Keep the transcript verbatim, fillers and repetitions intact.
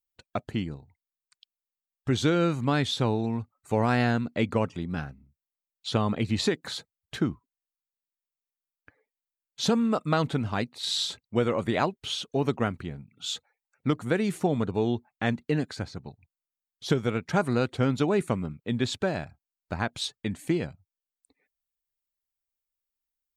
appeal. Preserve my soul, for I am a godly man. Psalm eighty-six, two. Some mountain heights, whether of the Alps or the Grampians, look very formidable and inaccessible, so that a traveller turns away from them in despair, perhaps in fear.